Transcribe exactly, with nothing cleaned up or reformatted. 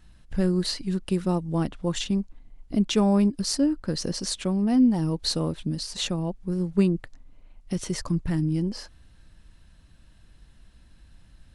Suppose you give up whitewashing and join a circus as a strong man now, observed Mister Sharp with a wink at his companions.